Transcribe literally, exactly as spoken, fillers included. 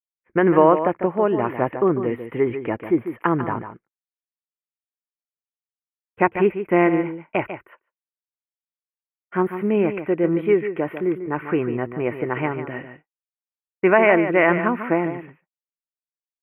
men valt att behålla för att understryka tidsandan. Kapitel ett. Han smekte det mjuka slitna skinnet med sina händer. Det var äldre än han själv.